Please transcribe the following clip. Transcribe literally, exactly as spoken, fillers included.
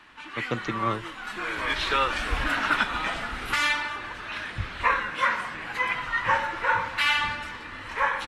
No continúes.